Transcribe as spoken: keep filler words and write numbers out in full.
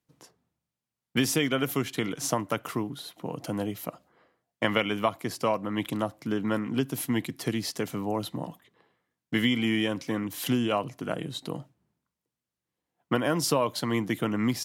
Vi seglade först till Santa Cruz på Teneriffa. En väldigt vacker stad med mycket nattliv, men lite för mycket turister för vår smak. Vi ville ju egentligen fly allt det där just då. Men en sak som vi inte kunde missa